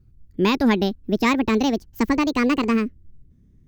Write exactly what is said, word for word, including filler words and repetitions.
ਮੈਂ ਤੁਹਾਡੇ ਵਿਚਾਰ ਵਟਾਂਦਰੇ ਵਿੱਚ ਸਫਲਤਾ ਦੀ ਕਾਮਨਾ ਕਰਦਾ ਹਾਂ।